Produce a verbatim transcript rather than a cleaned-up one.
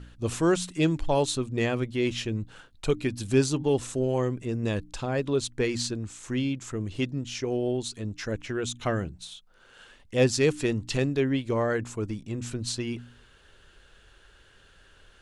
The first impulse of navigation took its visible form in that tideless basin freed from hidden shoals and treacherous currents, as if in tender regard for the infancy